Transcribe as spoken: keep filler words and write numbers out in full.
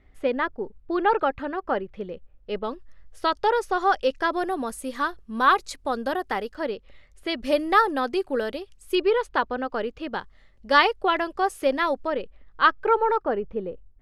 ସେନାକୁ ପୁନର୍ଗଠନ କରିଥିଲେ ଏବଂ ସତରଶହ ଏକାବନ ମସିହା ମାର୍ଚ୍ଚ ପନ୍ଦର ତାରିଖରେ ସେ ଭେନ୍ନା ନଦୀ କୂଳରେ ଶିବିର ସ୍ଥାପନ କରିଥିବା ଗାଏକ୍ୱାଡ଼ଙ୍କ ସେନା ଉପରେ ଆକ୍ରମଣ କରିଥିଲେ ।